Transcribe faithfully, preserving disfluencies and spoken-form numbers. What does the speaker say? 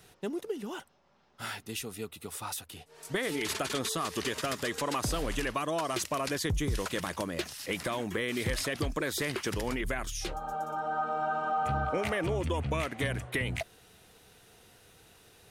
É muito melhor. Ai, deixa eu ver o que, que eu faço aqui. Benny está cansado de tanta informação e de levar horas para decidir o que vai comer. Então Benny recebe um presente do universo. Um menu do Burger King.